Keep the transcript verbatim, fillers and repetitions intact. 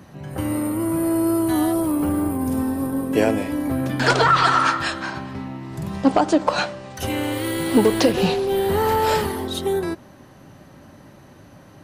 미안해. 나 빠질 거야. 모텔이.